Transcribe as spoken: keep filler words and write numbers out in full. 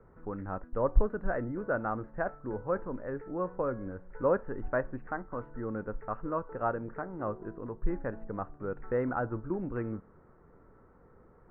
gefunden hat. Dort postete ein User namens Pferdflur heute um elf Uhr folgendes: Leute, ich weiß durch Krankenhausspione, dass Drachenlord gerade im Krankenhaus ist und O P fertig gemacht wird. Wer ihm also Blumen bringen